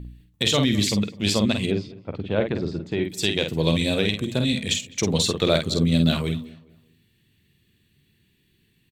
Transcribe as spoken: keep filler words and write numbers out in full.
És ami viszont, viszont nehéz, tehát hogyha elkezdesz egy céget valamilyenre építeni, és csomószor találkozom ilyennel, hogy